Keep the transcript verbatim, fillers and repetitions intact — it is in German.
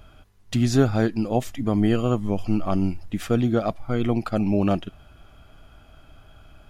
Diese halten oft über mehrere Wochen an, die völlige Abheilung kann Monate dauern.